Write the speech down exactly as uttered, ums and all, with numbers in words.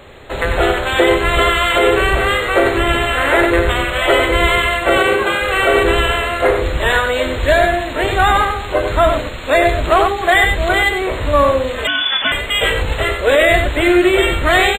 Down in Jersey on the coast, where the road and where it flows, where the beauty train